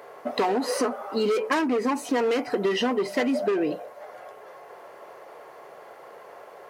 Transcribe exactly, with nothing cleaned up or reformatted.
Tons, il est un des anciens maîtres de Jean de Salisbury.